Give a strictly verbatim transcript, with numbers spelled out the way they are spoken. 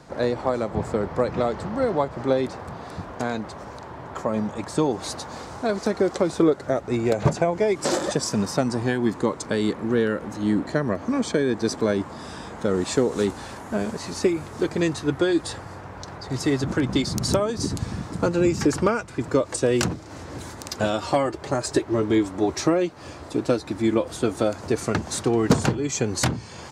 a high level third brake light, rear wiper blade and chrome exhaust. Now if we take a closer look at the uh, tailgate, just in the centre here we've got a rear view camera, and I'll show you the display very shortly. Uh, as you see, looking into the boot, as you can see it's a pretty decent size. Underneath this mat we've got a uh, hard plastic removable tray, so it does give you lots of uh, different storage solutions.